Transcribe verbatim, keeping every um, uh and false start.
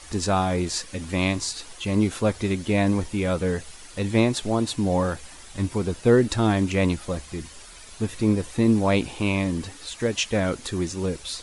His eyes advanced, genuflected again with the other, advanced once more, and for the third time genuflected, lifting the thin white hand stretched out to his lips.